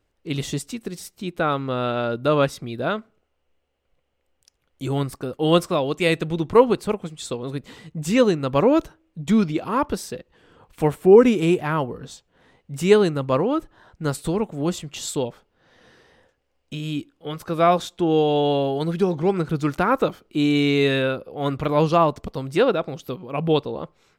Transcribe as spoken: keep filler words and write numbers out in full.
или с шести тридцати там э, до восьми, да? И он сказал, он сказал, вот я это буду пробовать сорок восемь часов. Он говорит, делай наоборот, do the opposite for forty-eight hours. Делай наоборот на сорок восемь часов. И он сказал, что он увидел огромных результатов, и он продолжал это потом делать, да, потому что работало.